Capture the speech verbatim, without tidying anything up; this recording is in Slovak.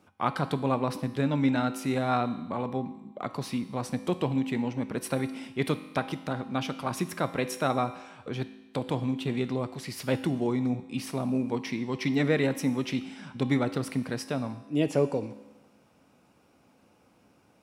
aká to bola vlastne denominácia, alebo ako si vlastne toto hnutie môžeme predstaviť. Je to taký, tá naša klasická predstava, že toto hnutie viedlo akúsi svätú vojnu islamu voči, voči neveriacim, voči dobyvateľským kresťanom? Nie celkom.